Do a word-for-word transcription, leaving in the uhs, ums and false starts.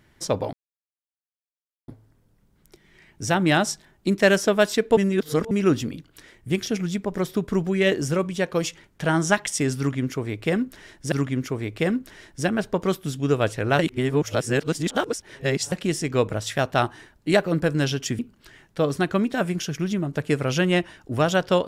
sobą. Zamiast interesować się pomiędzy ludźmi. Większość ludzi po prostu próbuje zrobić jakąś transakcję z drugim człowiekiem, z drugim człowiekiem, zamiast po prostu zbudować relację. Taki jest jego obraz świata, jak on pewne rzeczy widzi. To znakomita większość ludzi, mam takie wrażenie, uważa to